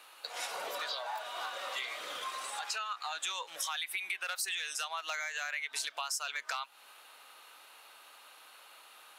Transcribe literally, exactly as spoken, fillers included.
अच्छा, जो मुखालिफिन की तरफ से जो इल्ज़ामात लगाए जा रहे हैं कि पिछले पाँच साल में काम